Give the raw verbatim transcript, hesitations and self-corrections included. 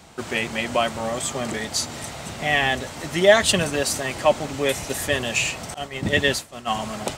bait made by Burrow Swim Baits. And the action of this thing, coupled with the finish, I mean, it is phenomenal.